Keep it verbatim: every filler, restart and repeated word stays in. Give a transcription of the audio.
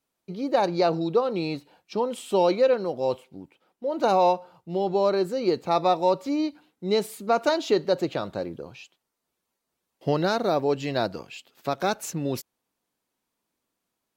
در یهودا نیز چون سایر نقاط بود، منتها مبارزه طبقاتی نسبتاً شدت کمتری داشت. هنر رواجی نداشت، فقط موسیقی